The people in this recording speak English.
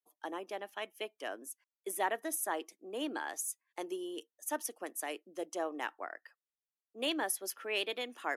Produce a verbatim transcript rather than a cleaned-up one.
unidentified victims is that of the site NamUs and the subsequent site, the Doe Network. NamUs was created in part